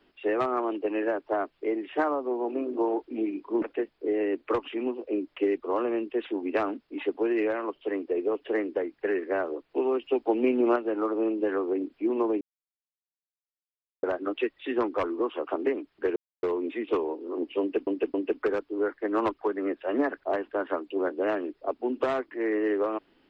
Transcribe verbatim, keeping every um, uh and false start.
se van a mantener hasta el sábado, domingo y lunes eh, próximos, en que probablemente subirán y se puede llegar a los treinta y dos, treinta y tres grados. Todo esto con mínimas del orden de los veintiuno, veinte. Las noches sí son calurosas también, pero insisto, son con temperaturas que no nos pueden extrañar a estas alturas del año. Apunta que van a